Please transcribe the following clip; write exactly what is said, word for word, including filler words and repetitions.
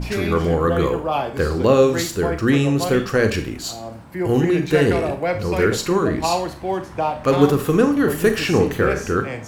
three or more ago. Their loves, their dreams, their tragedies. Only they know their stories. But with a familiar fictional character,